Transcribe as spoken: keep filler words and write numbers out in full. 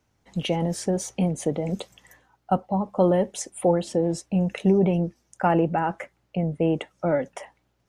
Genesis incident: Apocalypse forces including Kalibak invade Earth.